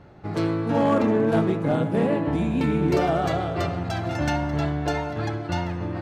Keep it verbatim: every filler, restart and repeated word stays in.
por la mitad del día.